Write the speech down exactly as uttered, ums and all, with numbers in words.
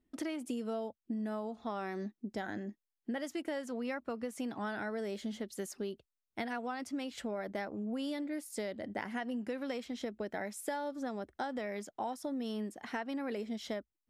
Today's Devo, no harm done. And that is because we are focusing on our relationships this week. And I wanted to make sure that we understood that having good relationship with ourselves and with others also means having a relationship